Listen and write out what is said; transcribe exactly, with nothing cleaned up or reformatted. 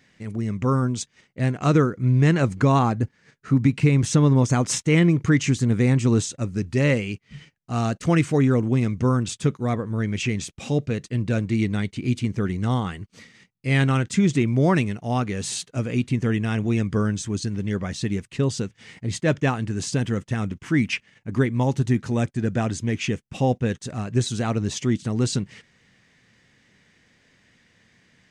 and William Burns and other men of God who became some of the most outstanding preachers and evangelists of the day. Uh, twenty-four-year-old William Burns took Robert Murray M'Cheyne's pulpit in Dundee in eighteen thirty-nine. And on a Tuesday morning in August of eighteen thirty-nine, William Burns was in the nearby city of Kilsyth, and he stepped out into the center of town to preach. A great multitude collected about his makeshift pulpit. Uh, this was out in the streets. Now listen.